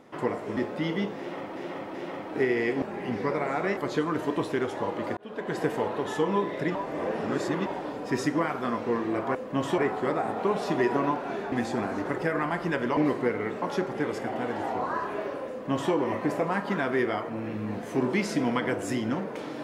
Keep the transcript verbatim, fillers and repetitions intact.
con obiettivi e inquadrare, facevano le foto stereoscopiche. Tutte queste foto sono tridimensionali. Se si guardano con la non so orecchio adatto si vedono dimensionali, perché era una macchina veloce, uno per voce poteva scattare di fuoco. Non solo, ma questa macchina aveva un furbissimo magazzino